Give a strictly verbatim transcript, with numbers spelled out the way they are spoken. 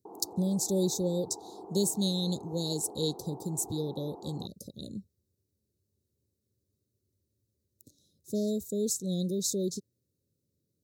long story short, this man was a co-conspirator in that crime. For our first longer story today,